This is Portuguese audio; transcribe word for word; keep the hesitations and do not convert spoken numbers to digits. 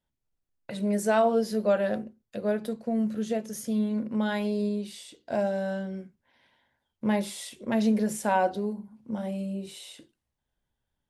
As minhas aulas agora agora estou com um projeto assim mais, hã, mais mais engraçado, mais